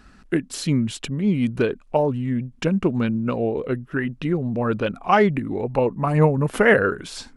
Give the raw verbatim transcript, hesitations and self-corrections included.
It seems to me that all you gentlemen know a great deal more than I do about my own affairs.